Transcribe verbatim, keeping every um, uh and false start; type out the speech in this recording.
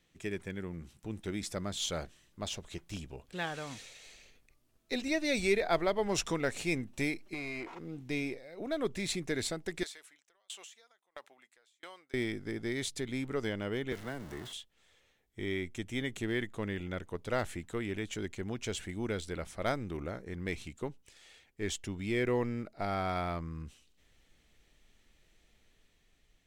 quiere tener un punto de vista más, uh, más objetivo. Claro. El día de ayer hablábamos con la gente eh, de una noticia interesante que se filtró asociada con la publicación de, de, de este libro de Anabel Hernández, eh, que tiene que ver con el narcotráfico y el hecho de que muchas figuras de la farándula en México estuvieron... Um,